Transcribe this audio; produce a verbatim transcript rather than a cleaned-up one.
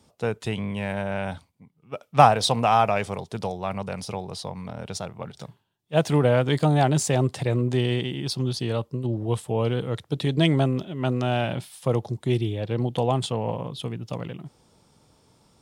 ting eh, være som det er da i forhold til dollaren og dens rolle som reservevaluta? Jeg tror det. Vi kan gjerne se en trend i, som du sier, at noe får økt betydning, men, men for å konkurrere mot dollaren så, så vil det ta veldig langt.